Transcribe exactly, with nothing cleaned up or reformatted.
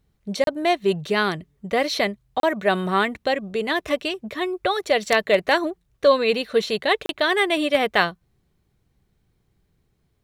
जब मैं विज्ञान, दर्शन और ब्रह्मांड पर बिना थके घंटों चर्चा करता हूँ तो मेरी खुशी का ठिकाना नहीं रहता।